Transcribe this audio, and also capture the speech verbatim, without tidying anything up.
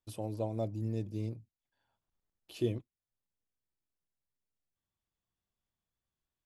Son zamanlar dinlediğin kim?